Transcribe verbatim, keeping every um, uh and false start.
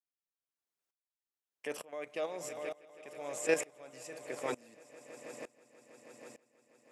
quatre-vingt-quinze, quatre-vingt-seize, quatre-vingt-dix-sept ou quatre-vingt-dix-huit.